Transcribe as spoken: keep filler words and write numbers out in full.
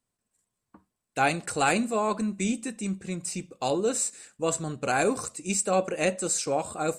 Dein Kleinwagen bietet im Prinzip alles, was man braucht, ist aber etwas schwach auf